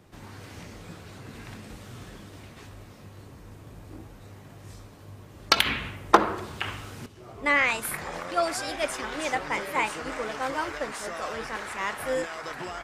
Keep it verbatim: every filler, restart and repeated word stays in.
Nice， 又是一个强烈的反赛，弥补了刚刚混球走位上的瑕疵。